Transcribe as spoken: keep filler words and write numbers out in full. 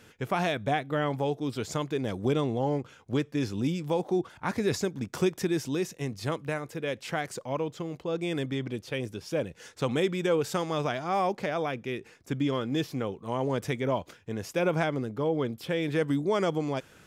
If I had background vocals or something that went along with this lead vocal, I could just simply click to this list and jump down to that Trax Auto-Tune plugin and be able to change the setting. So maybe there was something I was like, oh, okay, I like it to be on this note, or I want to take it off. And instead of having to go and change every one of them, like,